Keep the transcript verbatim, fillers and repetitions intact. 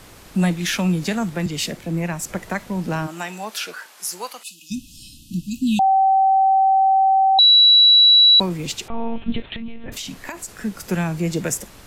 W najbliższą niedzielę odbędzie się premiera spektaklu dla najmłodszych Złotopili. Dokładniej powieść o dziewczynie ze wsi Kack, która wiedzie bez